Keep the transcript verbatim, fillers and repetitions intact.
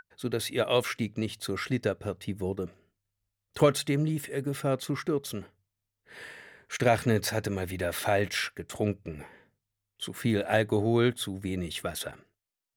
so dass ihr Aufstieg nicht zur Schlitterpartie wurde. Trotzdem lief er Gefahr zu stürzen. Strachnitz hatte mal wieder falsch getrunken. Zu viel Alkohol, zu wenig Wasser.